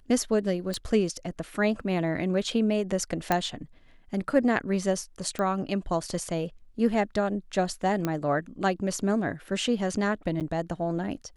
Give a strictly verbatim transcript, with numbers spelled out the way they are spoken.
Miss Woodley was pleased at the frank manner in which he made this confession, and could not resist the strong impulse to say, "You have done just then, my lord, like Miss Milner, for she has not been in bed the whole night."